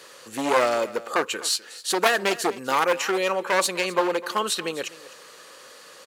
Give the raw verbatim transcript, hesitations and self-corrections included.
via the purchase. So that makes it not a true Animal Crossing game, but when it comes to being a